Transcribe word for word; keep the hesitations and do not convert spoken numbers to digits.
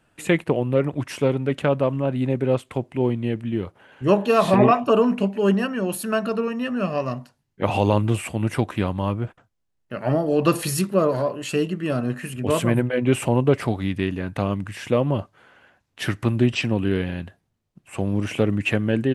yüksek de onların uçlarındaki adamlar yine biraz toplu oynayabiliyor. Yok ya, Şey, Haaland var oğlum, toplu oynayamıyor. Osimhen kadar oynayamıyor Haaland. ya Haaland'ın sonu çok iyi ama abi. Ya ama o da fizik var. Ha- Şey gibi yani, öküz gibi adam. Osimhen'in bence sonu da çok iyi değil yani. Tamam güçlü ama çırpındığı için oluyor yani. Son vuruşları mükemmel değil.